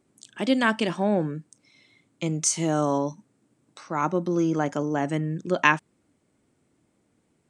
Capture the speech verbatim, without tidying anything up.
I did not get home until probably like eleven after